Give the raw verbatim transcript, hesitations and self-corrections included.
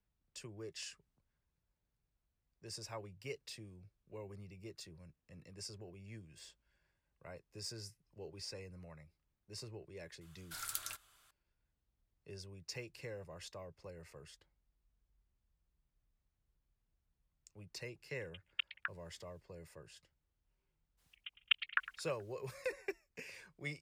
to which this is how we get to where we need to get to. And, and, and this is what we use, right? This is what we say in the morning. This is what we actually do, is we take care of our star player first. We take care of our star player first. So what we